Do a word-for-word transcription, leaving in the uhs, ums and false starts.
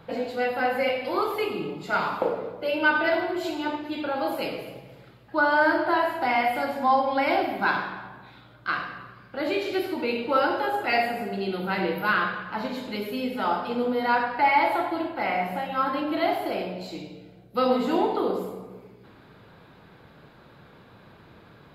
A gente vai fazer o seguinte, ó. Tem uma perguntinha aqui pra vocês. Quantas peças vão levar? Ah, pra gente descobrir quantas peças o menino vai levar, a gente precisa, ó, enumerar peça por peça em ordem crescente. Vamos juntos?